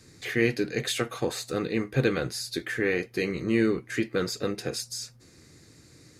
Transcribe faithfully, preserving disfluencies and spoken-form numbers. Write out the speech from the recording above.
created extra cost and impediments to creating new treatments and tests.